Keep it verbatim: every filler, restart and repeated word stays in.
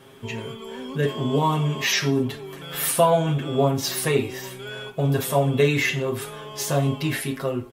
that one should found one's faith on the foundation of scientific